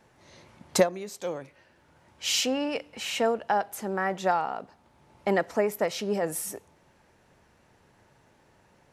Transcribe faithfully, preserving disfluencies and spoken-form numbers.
Tell me your story. She showed up to my job in a place that she has